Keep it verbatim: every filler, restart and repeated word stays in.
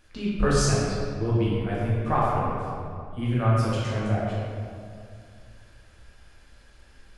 fifty percent will be, I think, profitable, even on such a transaction.